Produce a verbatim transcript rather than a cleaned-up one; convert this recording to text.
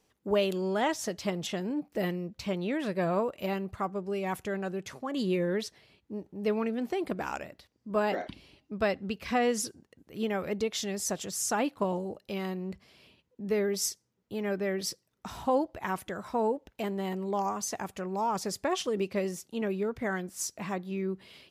way less attention than ten years ago, and probably after another twenty years, they won't even think about it. But right. but because, you know, addiction is such a cycle, and there's, you know, there's hope after hope and then loss after loss, especially because, you know, your parents had you